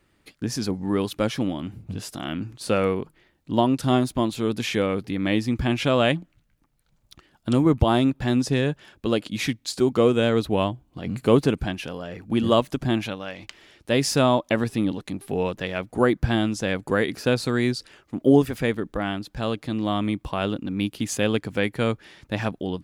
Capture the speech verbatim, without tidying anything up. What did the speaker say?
This is a real special one this time. So, long-time sponsor of the show, the amazing Pen Chalet. I know we're buying pens here, but like you should still go there as well. Like mm. go to the Pen Chalet. We yeah. love the Pen Chalet. They sell everything you're looking for. They have great pens. They have great accessories from all of your favorite brands. Pelikan, Lamy, Pilot, Namiki, Sailor, Kaweco. They have all of